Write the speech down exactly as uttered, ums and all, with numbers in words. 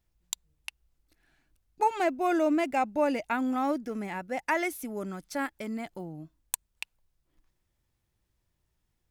Kpɔmebolo megabɔ le aŋlɔawo dome abe ale si wònɔ tsã ene o.